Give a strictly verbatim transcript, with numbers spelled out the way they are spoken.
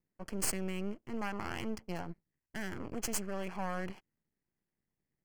consuming in my mind. Yeah. Um, which is really hard.